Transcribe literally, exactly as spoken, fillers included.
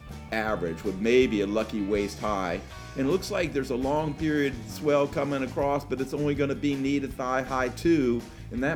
average with maybe a lucky waist high. And it looks like there's a long period swell coming across, but it's only going to be knee to thigh high too, and that